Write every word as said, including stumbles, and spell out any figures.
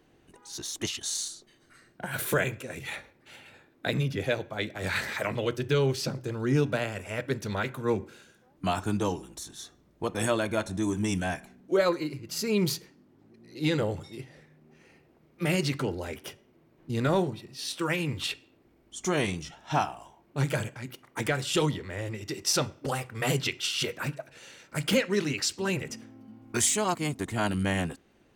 suspicious. Uh, Frank, I... I need your help. I, I I don't know what to do. Something real bad happened to my crew. My condolences. What the hell that got to do with me, Mac? Well, it, it seems, you know, magical-like. You know, strange. Strange? How? I gotta, I, I gotta show you, man. It, it's some black magic shit. I, I can't really explain it. The Shark ain't the kind of man that